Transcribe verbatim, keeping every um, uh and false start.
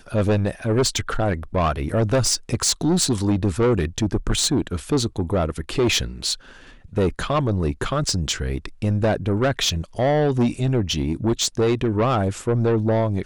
of an aristocratic body are thus exclusively devoted to the pursuit of physical gratifications. They commonly concentrate in that direction all the energy which they derive from their long